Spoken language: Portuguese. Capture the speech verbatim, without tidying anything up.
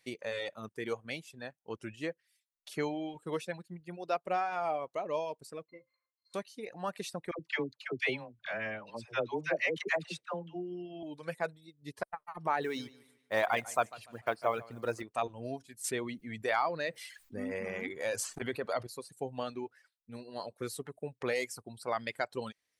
eh, anteriormente, né, outro dia, que eu que eu gostaria muito de mudar pra pra Europa, sei lá o quê. Só que uma questão que eu que eu que eu tenho, eh, uma certa dúvida é que é a questão do do mercado de de trabalho aí. Eh, a gente sabe que o mercado de trabalho aqui no Brasil tá longe de ser o i o ideal, né, Uhum. eh eh, você vê que a a pessoa se formando numa uma coisa super complexa, como, sei lá, mecatrônica,